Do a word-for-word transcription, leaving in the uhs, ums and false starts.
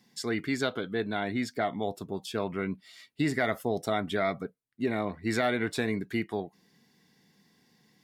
sleep. He's up at midnight. He's got multiple children. He's got a full-time job, but, you know, he's out entertaining the people.